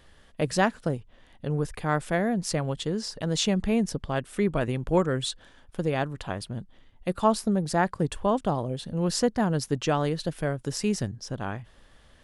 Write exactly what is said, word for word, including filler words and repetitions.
Exactly, and with car fare and sandwiches and the champagne supplied free by the importers for the advertisement, it cost them exactly twelve dollars and was set down as the jolliest affair of the season, said I.